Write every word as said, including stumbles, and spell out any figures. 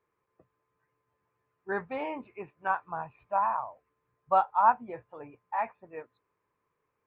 Revenge is not my style, but obviously accidents